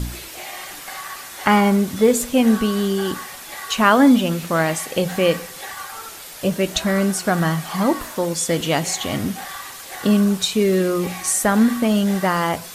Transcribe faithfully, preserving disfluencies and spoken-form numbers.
And this can be challenging for us if it if it turns from a helpful suggestion into something that